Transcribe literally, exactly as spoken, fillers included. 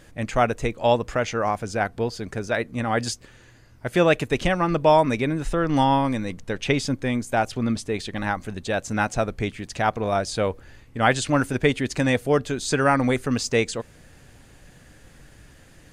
and try to take all the pressure off of Zach Wilson. Because I, you know, I just I feel like if they can't run the ball and they get into third and long and they they're chasing things, that's when the mistakes are going to happen for the Jets, and that's how the Patriots capitalize. So, you know, I just wonder for the Patriots, can they afford to sit around and wait for mistakes? Or